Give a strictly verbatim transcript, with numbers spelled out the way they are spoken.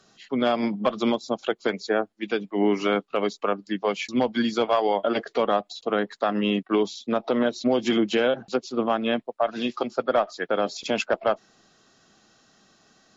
wpłynęła bardzo mocno frekwencja. Widać było, że Prawo i Sprawiedliwość zmobilizowało elektorat z projektami plus. Natomiast młodzi ludzie zdecydowanie poparli Konfederację. Teraz ciężka praca.